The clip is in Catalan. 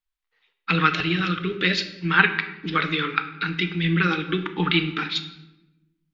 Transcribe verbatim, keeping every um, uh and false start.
El bateria del grup és Mark Guardiola, antic membre del grup Obrint Pas.